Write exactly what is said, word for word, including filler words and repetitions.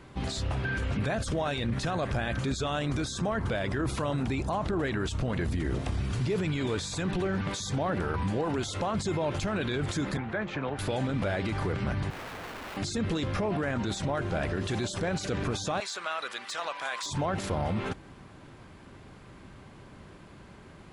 That's why IntelliPack designed the Smart Bagger from the operator's point of view, giving you a simpler, smarter, more responsive alternative to conventional foam and bag equipment. Simply program the Smart Bagger to dispense the precise amount of IntelliPack Smart Foam